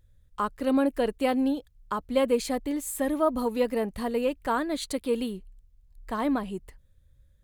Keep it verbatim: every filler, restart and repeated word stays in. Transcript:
आक्रमणकर्त्यांनी आपल्या देशातील सर्व भव्य ग्रंथालये का नष्ट केली काय माहीत.